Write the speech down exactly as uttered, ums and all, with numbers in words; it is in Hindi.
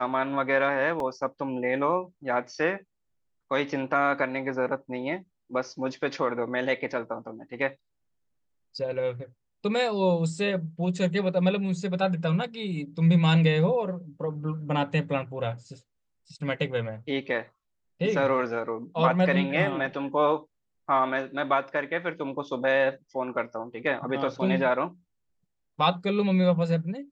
सामान वगैरह है वो सब तुम ले लो याद से। कोई चिंता करने की जरूरत नहीं है। बस मुझ पे छोड़ दो, मैं लेके चलता हूँ तुम्हें, ठीक है। चलो फिर। तो मैं वो उससे पूछ करके बता, मतलब मुझसे बता देता हूँ ना कि तुम भी मान गए हो, और प्रो- बनाते हैं प्लान पूरा सिस्टमेटिक वे में। ठीक है। ठीक है। जरूर जरूर और बात मैं तुम करेंगे, मैं हाँ। तुमको। हाँ, मैं मैं बात करके फिर तुमको सुबह फोन करता हूँ, ठीक है। अभी तो हाँ, सोने तुम जा रहा हूँ। बात कर लो मम्मी पापा से अपने,